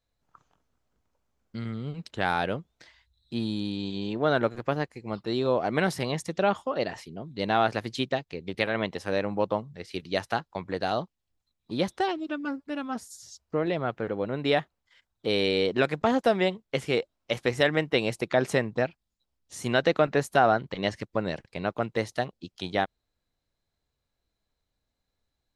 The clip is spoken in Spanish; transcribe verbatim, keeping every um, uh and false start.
Mm, claro. Y bueno, lo que pasa es que, como te digo, al menos en este trabajo era así, ¿no? Llenabas la fichita, que literalmente solo era un botón, decir ya está, completado, y ya está, no era más, no era más problema, pero bueno, un día. Eh, lo que pasa también es que, especialmente en este call center, si no te contestaban, tenías que poner que no contestan y que ya